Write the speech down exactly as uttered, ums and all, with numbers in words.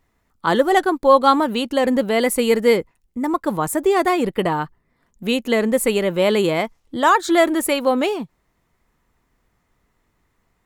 அலுவலகம் போகாம வீட்ல இருந்து வேல செய்றது நமக்கு வசதியா தான் இருக்குடா. வீட்ல இருந்து செய்யற வேலைய லாட்ஜ்ல இருந்து செய்வோமே.